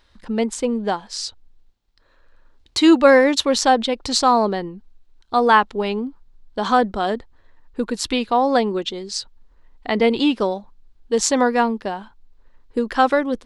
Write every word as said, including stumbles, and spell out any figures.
commencing thus. Two birds were subject to Solomon, a lapwing, the hudbud, who could speak all languages, and an eagle, the Simurganka, who covered with